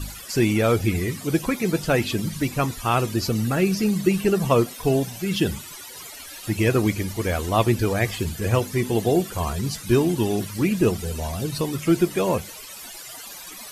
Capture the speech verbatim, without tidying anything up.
C E O here with a quick invitation to become part of this amazing beacon of hope called Vision. Together we can put our love into action to help people of all kinds build or rebuild their lives on the truth of God.